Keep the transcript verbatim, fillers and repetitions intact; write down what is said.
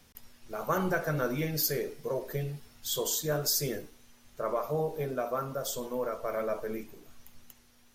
La banda canadiense Broken Social Scene trabajó en la banda sonora para la película.